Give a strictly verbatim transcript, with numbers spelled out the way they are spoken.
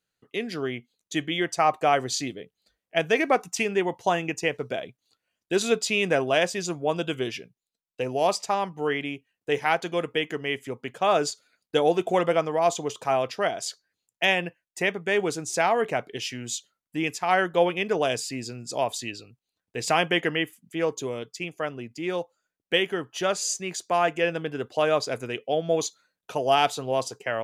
injury to be your top guy receiving. And think about the team they were playing in Tampa Bay. This was a team that last season won the division. They lost Tom Brady. They had to go to Baker Mayfield because the only quarterback on the roster was Kyle Trask. And Tampa Bay was in salary cap issues the entire going into last season's offseason. They signed Baker Mayfield to a team-friendly deal. Baker just sneaks by, getting them into the playoffs after they almost collapsed and lost to